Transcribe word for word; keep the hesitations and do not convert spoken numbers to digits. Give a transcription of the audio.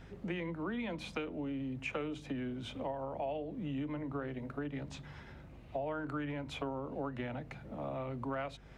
The ingredients that we chose to use are all human-grade ingredients. All our ingredients are organic, uh, grass.